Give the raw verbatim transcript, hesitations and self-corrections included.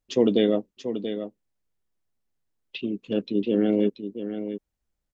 छोड़ देगा छोड़ देगा। ठीक है ठीक है मैं ठीक है मैं